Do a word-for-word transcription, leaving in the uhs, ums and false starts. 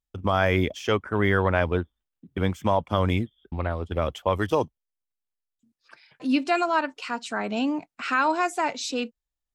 with my show career when I was doing small ponies when I was about twelve years old. You've done a lot of catch riding. How has that shaped